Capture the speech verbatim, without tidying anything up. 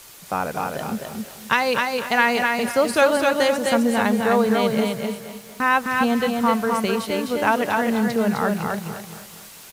thought about them. I, I and I and I'm still struggling with this. It's something that I'm growing in. Is have candid conversations without it turning into an argument.